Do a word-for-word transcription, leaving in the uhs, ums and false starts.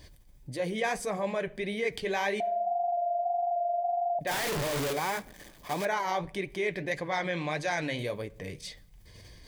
जहिया से हमर प्रिय खिलाड़ी रिटायर भ गेला हमरा आब क्रिकेट देखबा में मजा नहीं अबैत अछि।